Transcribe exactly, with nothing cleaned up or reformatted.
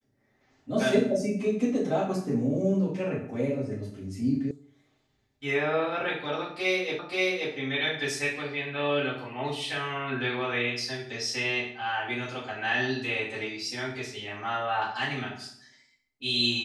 No sé, Claro. así, ¿qué qué te trajo a este mundo? ¿Qué recuerdas de los principios? Yo recuerdo que, eh, que eh, primero empecé pues viendo Locomotion, luego de eso empecé a ver otro canal de televisión que se llamaba Animax.